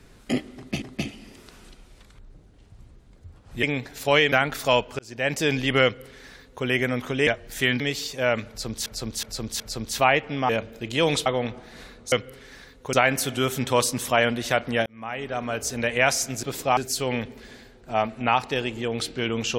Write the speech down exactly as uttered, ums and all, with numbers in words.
Vielen Dank, Frau Präsidentin, liebe Kolleginnen und Kollegen. Vielen Dank mich äh, zum, zum, zum, zum zweiten Mal der Regierungstagung sein zu dürfen. Thorsten Frey und ich hatten ja im Mai damals in der ersten Befragungssitzung äh, nach der Regierungsbildung schon